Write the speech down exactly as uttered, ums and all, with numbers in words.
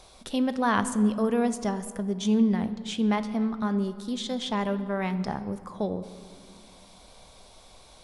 Came at last in the odorous dusk of the June night, she met him on the acacia-shadowed veranda with cold,